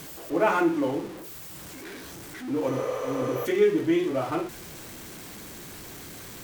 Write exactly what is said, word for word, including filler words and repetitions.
oder Handlung, ein Befehl, Gebet oder Handlung,